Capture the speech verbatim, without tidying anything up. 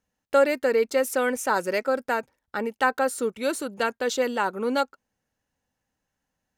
तरेतरेचे सण साजरे करतात आनी ताका सुटयो सुद्दां तशे लागणूनक